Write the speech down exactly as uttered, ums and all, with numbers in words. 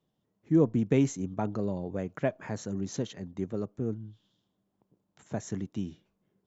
He will be based in Bangalore where Grab has a research and development facility